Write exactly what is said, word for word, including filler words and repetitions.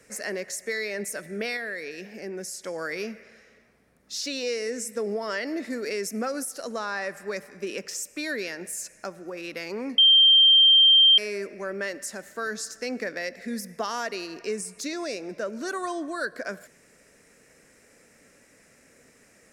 An experience of Mary in the story. She is the one who is most alive with the experience of waiting. We're meant to first think of it, whose body is doing the literal work of